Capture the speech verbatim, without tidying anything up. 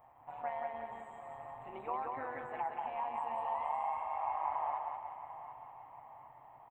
friends, to New Yorkers and our Kansas